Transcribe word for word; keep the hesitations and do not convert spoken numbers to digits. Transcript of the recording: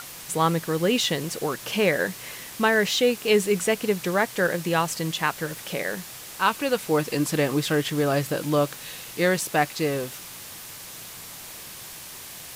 Islamic Relations, or CARE. Myra Sheikh is executive director of the Austin chapter of CARE. After the fourth incident, we started to realize that, look, irrespective